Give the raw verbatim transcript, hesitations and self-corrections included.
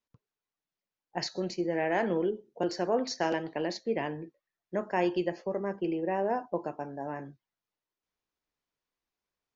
Es considerarà nul qualsevol salt en què l'aspirant no caigui de forma equilibrada o cap endavant.